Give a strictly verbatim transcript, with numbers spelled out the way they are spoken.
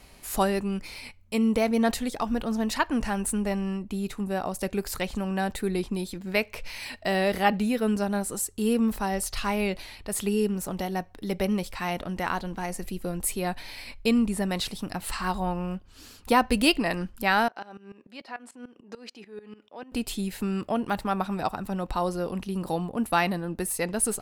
Folgen, in der wir natürlich auch mit unseren Schatten tanzen, denn die tun wir aus der Glücksrechnung natürlich nicht wegradieren, äh, sondern es ist ebenfalls Teil des Lebens und der Leb- Lebendigkeit und der Art und Weise, wie wir uns hier in dieser menschlichen Erfahrung ja, begegnen. Ja, ähm, wir tanzen durch die Höhen und die Tiefen und manchmal machen wir auch einfach nur Pause und liegen rum und weinen ein bisschen. Das ist